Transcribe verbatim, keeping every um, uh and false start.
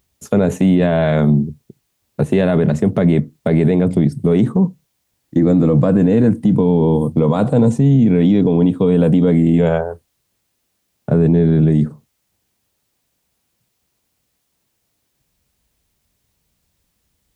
son así ya, así a la operación para que, para que tenga sus dos hijos. Y cuando los va a tener, el tipo lo matan así y revive como un hijo de la tipa que iba a tener el hijo.